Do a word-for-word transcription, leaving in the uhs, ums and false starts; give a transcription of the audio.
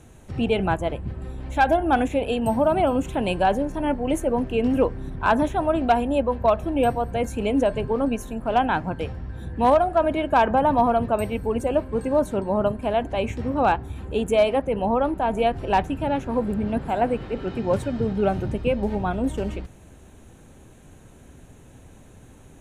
পীরের মাজারে। সাধারণ মানুষের এই মহরমের অনুষ্ঠানে গাজল থানার পুলিশ এবং কেন্দ্র আধা সামরিক বাহিনী এবং কঠোর নিরাপত্তায় ছিলেন যাতে কোনো বিশৃঙ্খলা না ঘটে। মহরম কমিটির কারবালা মহরম কমিটির পরিচালক প্রতি বছর মহরম খেলার তাই শুরু হওয়া এই জায়গাতে মহরম, তাজিয়া, লাঠি খেলা সহ বিভিন্ন খেলা দেখতে প্রতি বছর দূর দূরান্ত থেকে বহু মানুষজন